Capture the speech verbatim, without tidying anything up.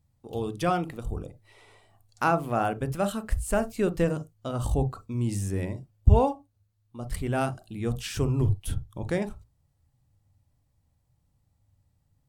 או ג'אנק וכולי. אבל בטווח הקצת יותר רחוק מזה, פה מתחילה להיות שונות, אוקיי?